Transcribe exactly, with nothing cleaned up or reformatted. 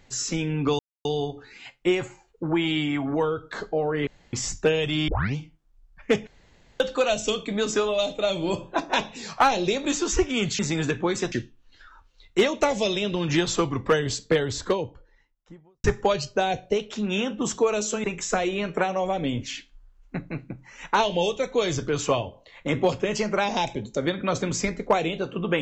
single, if we work or if we study. Tanto coração que meu celular travou. Ah, lembre-se o seguinte, depois você... Eu estava lendo um dia sobre o Periscope, que você pode dar até quinhentos corações, tem que sair e entrar novamente. Ah, uma outra coisa, pessoal. É importante entrar rápido. Tá vendo que nós temos cento e quarenta, tudo bem.